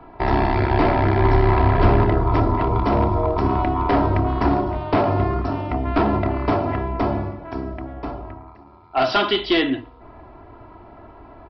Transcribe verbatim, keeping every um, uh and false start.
À Saint-Étienne.